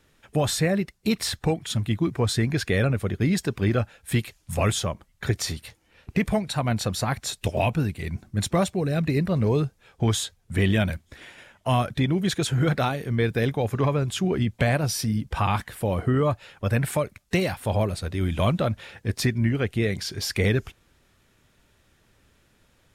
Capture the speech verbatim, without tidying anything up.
hvor særligt et punkt, som gik ud på at sænke skatterne for de rigeste briter, fik voldsom kritik. Det punkt har man som sagt droppet igen, men spørgsmålet er, om det ændrer noget hos vælgerne. Og det er nu, vi skal så høre dig, Mette Dalgaard, for du har været en tur i Battersea Park for at høre, hvordan folk der forholder sig, det er jo i London, til den nye regerings skatteplan.